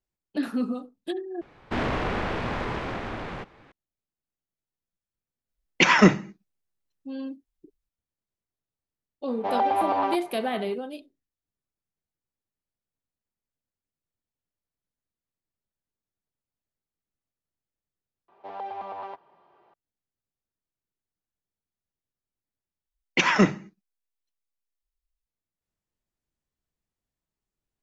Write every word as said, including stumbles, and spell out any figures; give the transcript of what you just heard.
Ừ. Ừ, tớ cũng không biết cái bài đấy luôn ý.